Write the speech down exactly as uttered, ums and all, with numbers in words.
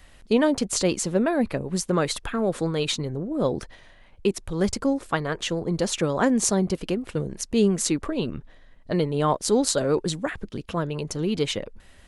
The United States of America was the most powerful nation in the world, its political, financial, industrial and scientific influence being supreme, and in the arts also it was rapidly climbing into leadership.